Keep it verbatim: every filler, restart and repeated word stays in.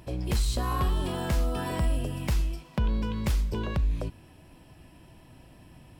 You shy away.